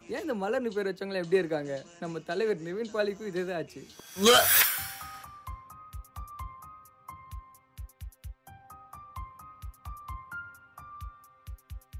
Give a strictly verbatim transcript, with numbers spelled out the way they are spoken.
ஏன் இந்த மலர்னு பேர் வச்சவங்களே எப்படி இருக்காங்க? நம்ம தலைவர் நிவின் பாலிக்கும் இதே தான் ஆச்சு.